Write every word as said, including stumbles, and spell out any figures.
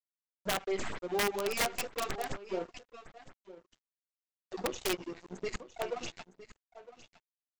da pessoa e a pessoa gostou. Eu gostei disso, não sei se você gostou.